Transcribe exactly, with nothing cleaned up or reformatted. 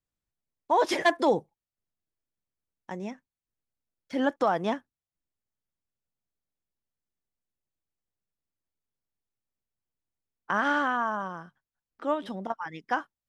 어, 젤라또! 아니야? 젤라또 아니야? 아, 그럼 정답 아닐까?